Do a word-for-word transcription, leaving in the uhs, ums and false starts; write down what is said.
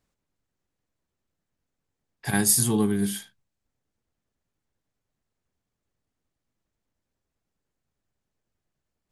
Telsiz olabilir.